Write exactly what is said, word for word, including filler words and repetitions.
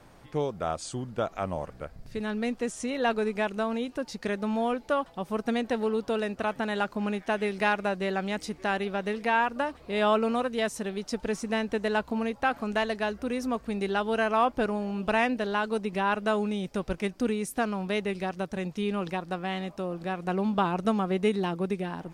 Da sud a nord. Finalmente sì, il lago di Garda Unito, ci credo molto. Ho fortemente voluto l'entrata nella comunità del Garda della mia città Riva del Garda e ho l'onore di essere vicepresidente della comunità con delega al turismo, quindi lavorerò per un brand Lago di Garda Unito, perché il turista non vede il Garda Trentino, il Garda Veneto, il Garda Lombardo, ma vede il lago di Garda.